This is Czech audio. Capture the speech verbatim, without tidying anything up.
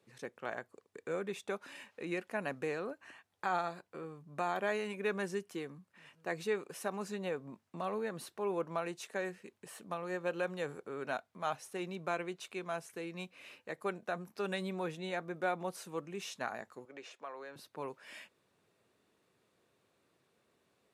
řekla. Jako, jo, když to Jirka nebyl a Bára je někde mezi tím. Mm. Takže samozřejmě malujeme spolu od malička, maluje vedle mě, má stejný barvičky, má stejný, jako tam to není možné, aby byla moc odlišná, jako když malujeme spolu.